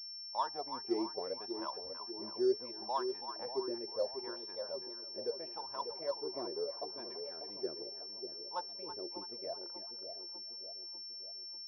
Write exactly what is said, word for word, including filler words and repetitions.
R W J Barnabas Health, New Jersey's largest academic healthcare system and official healthcare provider of the New Jersey Devils. Let's be healthy together.